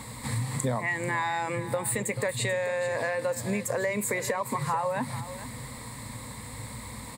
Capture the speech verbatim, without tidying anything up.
Ja. En uh, dan vind ik dat je uh, dat niet alleen voor jezelf mag houden.